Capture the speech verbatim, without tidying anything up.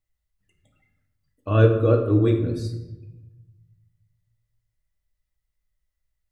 I've got a weakness.